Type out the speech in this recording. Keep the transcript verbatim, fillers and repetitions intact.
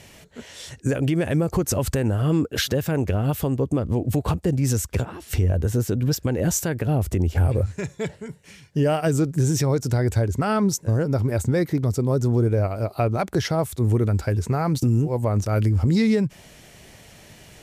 Gehen wir einmal kurz auf deinen Namen, Stefan Graf von Bodmer. Wo, wo kommt denn dieses Graf her? Das ist, du bist mein erster Graf, den ich habe. Ja, also das ist ja heutzutage Teil des Namens. Nach dem Ersten Weltkrieg neunzehnhundertneunzehn wurde der Adel abgeschafft und wurde dann Teil des Namens. Mhm. Davor waren es adlige Familien.